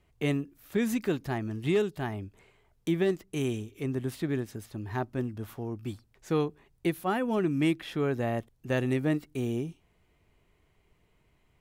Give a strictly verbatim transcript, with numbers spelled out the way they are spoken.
In physical time, in real time, event A in the distributed system happened before B. So if I want to make sure that, that an event A